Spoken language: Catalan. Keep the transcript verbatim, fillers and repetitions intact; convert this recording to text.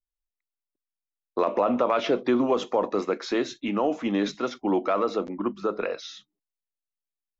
La planta baixa té dues portes d'accés i nou finestres col·locades en grups de tres.